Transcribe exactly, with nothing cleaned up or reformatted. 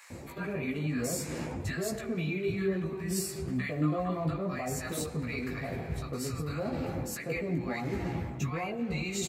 Radius, just medial to this tendon of the biceps brachii. So this is the second point. Join these